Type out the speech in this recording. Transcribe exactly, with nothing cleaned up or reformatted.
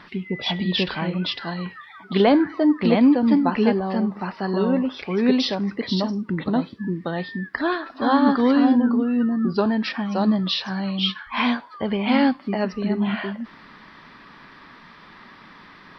Spiegelstreif, Streif, glänzend, glänzend, Wasserlauf, Wasserlauf, fröhlich, fröhlich Knospen, Knospen brechen, Gras, grünen, grünen, Sonnenschein, Sonnenschein, herzerwärmend, herzerwärmend.